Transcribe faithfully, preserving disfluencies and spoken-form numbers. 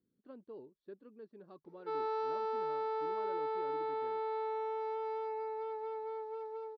చిత్రంతో శత్రుఘ్న సిన్హా కుమారుడు లవ్ సిన్హా సినిమాలలోకి అడుగుపెట్టాడు.